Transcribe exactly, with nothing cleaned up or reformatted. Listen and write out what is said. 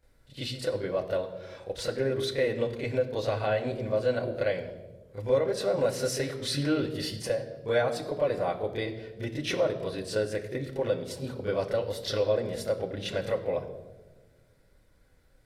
Tisíce obyvatel obsadili ruské jednotky hned po zahájení invaze na Ukrajinu. V Borovicovém lese se jich usídlili tisíce, vojáci kopali zákopy, vytyčovali pozice, ze kterých podle místních obyvatel ostřelovali města poblíž metropole.